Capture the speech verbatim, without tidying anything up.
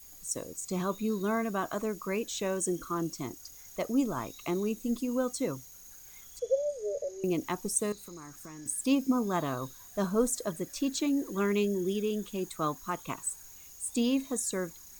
episodes to help you learn about other great shows and content that we like and we think you will too. Today we're airing an episode from our friend Steve Miletto, the host of the Teaching, Learning, Leading K twelve podcast. Steve has served